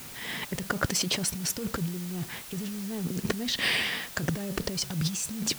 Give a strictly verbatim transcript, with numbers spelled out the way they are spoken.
Это как-то сейчас настолько для меня, я даже не знаю, понимаешь, когда я пытаюсь объяснить